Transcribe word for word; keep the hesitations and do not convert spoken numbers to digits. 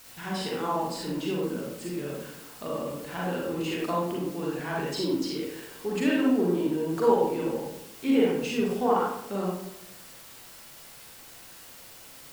他想要成就的这个呃他的文学高度或者他的境界。我觉得如果你能够有一两句话，呃，